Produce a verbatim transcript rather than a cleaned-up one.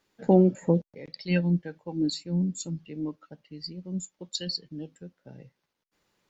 Punkt folgt die Erklärung der Kommission zum Demokratisierungsprozess in der Türkei.